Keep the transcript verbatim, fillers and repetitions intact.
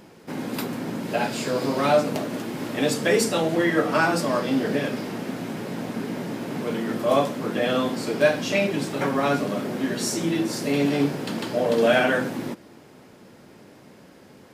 That's your horizon line. And it's based on where your eyes are in your head. Whether you're up or down, so that changes the horizon line. Whether you're seated, standing, on a ladder,